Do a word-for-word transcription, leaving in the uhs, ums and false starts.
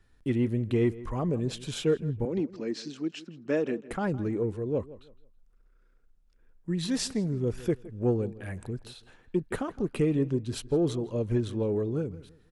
It even gave prominence to certain bony places which the bed had kindly overlooked. Resisting the thick woolen anklets, it complicated the disposal of his lower limbs.